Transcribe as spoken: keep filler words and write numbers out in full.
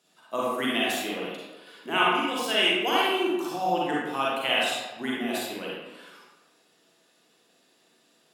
of Remasculate. Now, people say, why do you call your podcast Remasculate?